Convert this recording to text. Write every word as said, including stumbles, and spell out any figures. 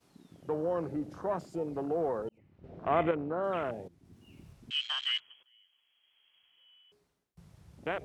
the one who trusts in the Lord. Adonai. That